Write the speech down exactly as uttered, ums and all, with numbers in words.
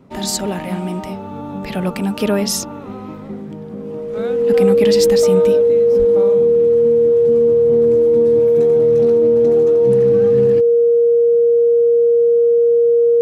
Estar sola realmente, pero lo que no quiero es... Lo que no quiero es estar sin ti.